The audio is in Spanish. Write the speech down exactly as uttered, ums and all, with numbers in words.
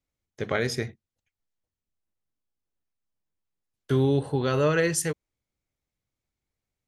¿Te parece? Tu jugador es